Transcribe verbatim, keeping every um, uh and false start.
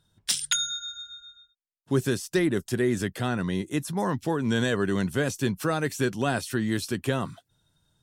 With the state of today's economy, it's more important than ever to invest in products that last for years to come.